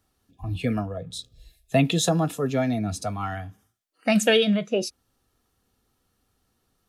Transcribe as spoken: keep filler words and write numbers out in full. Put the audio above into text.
on human rights. Thank you so much for joining us, Tamara. Thanks for the invitation.